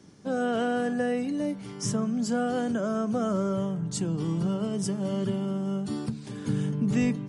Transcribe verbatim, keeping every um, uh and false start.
आलैलाई सम्झनामा आउँछु हजार